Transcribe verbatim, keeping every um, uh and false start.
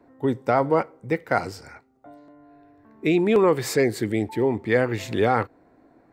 cuidava de casa. Em mil novecentos e vinte e um, Pierre Gilliard